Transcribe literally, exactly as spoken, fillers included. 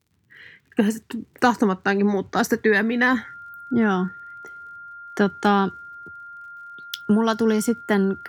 Kyllähän se tahtomattaankin muuttaa sitä työminää. Joo. Tota, mulla tuli sitten